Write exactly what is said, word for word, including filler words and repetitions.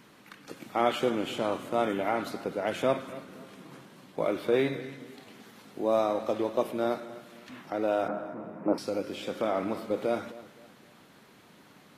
عاشر من الشهر الثاني لعام ستة عشر وألفين، وقد وقفنا على مسألة الشفاعة المثبتة